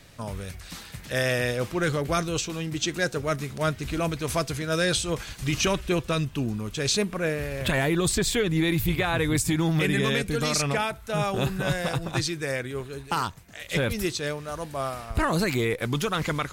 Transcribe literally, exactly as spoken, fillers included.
Eh, oppure guardo, sono in bicicletta, guardi quanti chilometri ho fatto fino adesso, diciotto e ottantuno, cioè sempre, cioè hai l'ossessione di verificare questi numeri e nel momento lì tornano... scatta un, eh, un desiderio ah, e certo. Quindi c'è una roba. Però sai che buongiorno anche a Marco